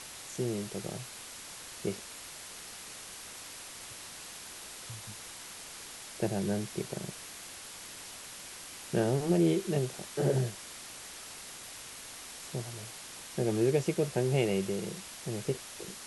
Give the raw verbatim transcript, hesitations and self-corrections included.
新年とかでたら、なんていうかな、あんまりなんかそうだね、なんか難しいこと考えないで、なんか結構